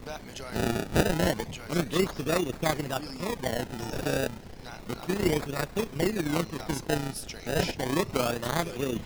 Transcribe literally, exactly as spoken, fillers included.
That majority. One of the days today was talking about the football. Uh, the studios, and I think maybe the interesting thing to look at, and I haven't really